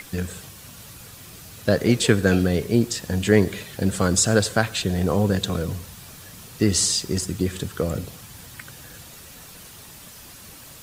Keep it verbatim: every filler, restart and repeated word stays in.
that each of them may eat and drink and find satisfaction in all their toil. This is the gift of God.